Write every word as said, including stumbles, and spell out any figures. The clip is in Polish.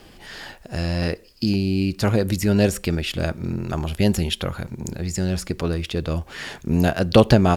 I trochę wizjonerskie, myślę, a może więcej niż trochę, wizjonerskie podejście do, do tematu.